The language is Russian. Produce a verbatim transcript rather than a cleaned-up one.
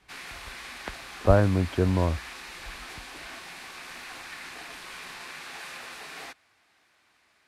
тайны кино.